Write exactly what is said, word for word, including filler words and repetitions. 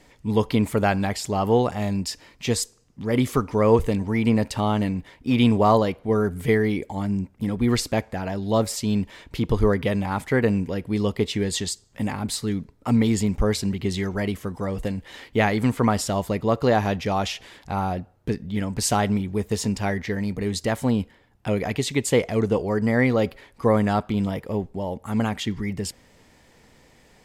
looking for that next level and just ready for growth and reading a ton and eating well. Like we're very on, you know, we respect that. I love seeing people who are getting after it. And like, we look at you as just an absolute amazing person because you're ready for growth. And yeah, even for myself, like luckily I had Josh, uh, but you know, beside me with this entire journey, but it was definitely, I guess you could say out of the ordinary, like growing up being like, oh, well, I'm going to actually read this